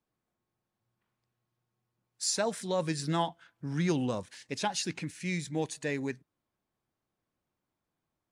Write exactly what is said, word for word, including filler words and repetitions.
Self-love is not real love. It's actually confused more today with